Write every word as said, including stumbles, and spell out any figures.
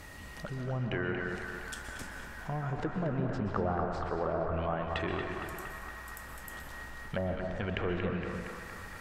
I wonder... Oh, I think I might need some glass for what I have in mind too. Man, inventory's getting